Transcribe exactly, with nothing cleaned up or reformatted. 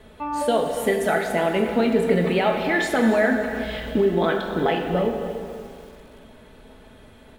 So since our sounding point is going to be out here somewhere, we want light low,